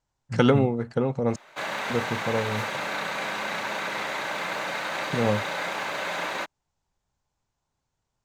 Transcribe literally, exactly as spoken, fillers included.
بيتكلموا بيتكلموا فرنساوي في الفراغ يعني. اه.